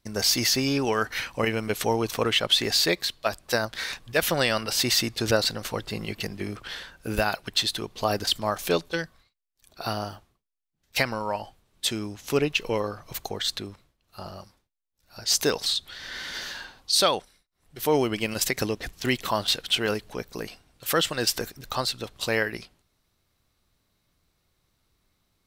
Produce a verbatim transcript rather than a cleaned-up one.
in the C C or or even before with Photoshop C S six, but uh, definitely on the C C two thousand fourteen you can do that, which is to apply the Smart Filter, uh, Camera Raw to footage, or of course to um, uh, stills. So before we begin, let's take a look at three concepts really quickly. The first one is the, the concept of clarity.